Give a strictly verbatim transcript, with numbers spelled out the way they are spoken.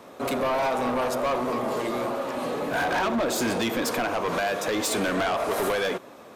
Keep our eyes on the right spot. We're going to be pretty good. How much does defense kind of have a bad taste in their mouth with the way they